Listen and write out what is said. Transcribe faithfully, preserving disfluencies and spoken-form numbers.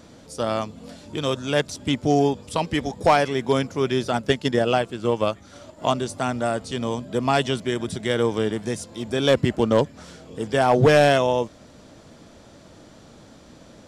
Um, you know, let people, some people quietly going through this and thinking their life is over, understand that, you know, they might just be able to get over it if they, if they let people know, if they are aware of